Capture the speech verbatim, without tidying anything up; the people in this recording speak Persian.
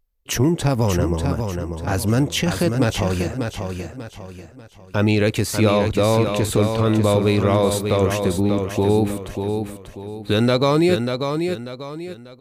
چون توانم آمد، از من چه خدمت آید؟ امیرک سیاهدار که سلطان با وی راست داشته بود گفت زندگانی